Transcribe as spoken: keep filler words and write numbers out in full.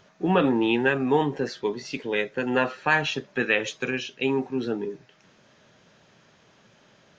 Uma menina monta sua bicicleta na faixa de pedestres em um cruzamento.